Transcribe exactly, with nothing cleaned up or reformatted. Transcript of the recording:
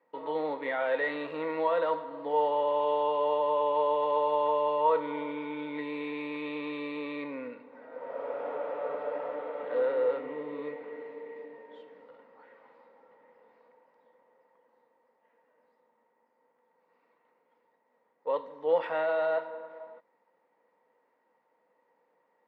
المغضوب عليهم ولا الضالين آمين. والضحى